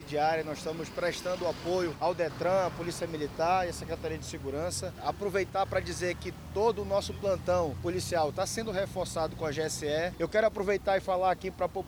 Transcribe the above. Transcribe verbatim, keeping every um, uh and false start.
Diária, nós estamos prestando apoio ao Detran, à Polícia Militar e à Secretaria de Segurança. Aproveitar para dizer que todo o nosso plantão policial está sendo reforçado com a G S E. Eu quero aproveitar e falar aqui para a população